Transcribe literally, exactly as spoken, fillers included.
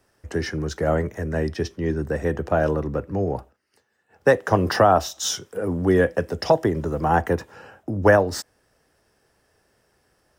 competition was going, and they just knew that they had to pay a little bit more. That contrasts where at the top end of the market, well